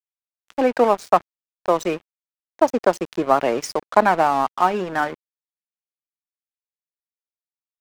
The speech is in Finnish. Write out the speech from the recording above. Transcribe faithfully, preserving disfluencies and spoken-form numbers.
Eli tulossa tosi, tosi, tosi kiva reissu. Kanada on aina